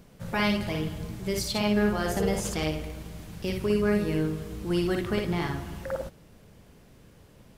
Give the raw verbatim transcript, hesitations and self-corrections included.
Frankly, this chamber was a mistake. If we were you, we would quit now.